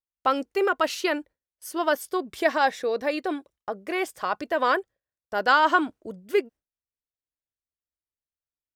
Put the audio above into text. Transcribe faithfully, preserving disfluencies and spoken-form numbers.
पङ्क्तिम् अपश्यन् स्ववस्तुभ्यः शोधयितुम् अग्रे स्थापितवान् तदाहम् उद्विग्नः अभवम्।